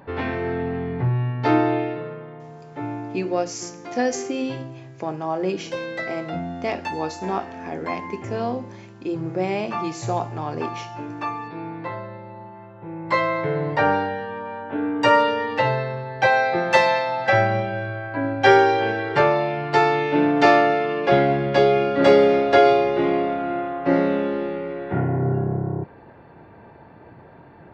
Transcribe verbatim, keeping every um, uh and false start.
He was thirsty for knowledge, and that was not heretical in where he sought knowledge.